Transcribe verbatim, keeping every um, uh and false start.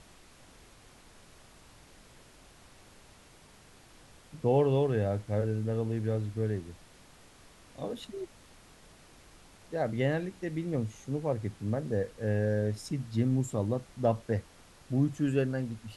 Doğru doğru ya. Karadenizler olayı birazcık böyleydi. Ama şimdi ya genellikle bilmiyorum şunu fark ettim ben de. Eee Sid, Cem, Musallat, Dabbe. Bu üçü üzerinden gitmiş